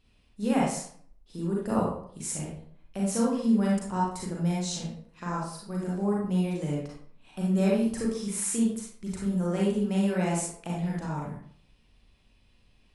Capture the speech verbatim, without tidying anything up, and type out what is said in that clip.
Yes, he would go, he said. And so he went up to the mansion house where the Lord Mayor lived, and there he took his seat between the Lady Mayoress and her daughter.